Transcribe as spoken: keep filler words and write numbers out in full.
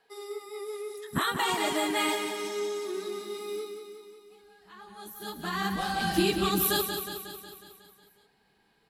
I'm better than that. I will survive and keep on surviving.